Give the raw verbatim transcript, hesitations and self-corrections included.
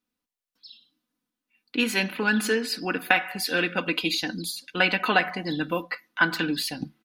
These influences would affect his early publications, later collected in the book "Andalusian".